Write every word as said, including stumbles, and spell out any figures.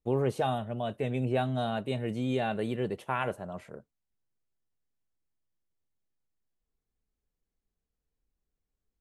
不是像什么电冰箱啊、电视机呀、的，一直得插着才能使。